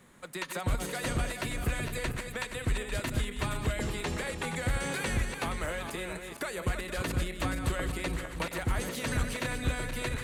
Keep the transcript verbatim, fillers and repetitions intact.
It's a much cause your body keep flirting. Make the rhythm just keep on working. Baby girl, I'm hurting. Cause your body just keep on twerking. But your eyes keep looking and lurking.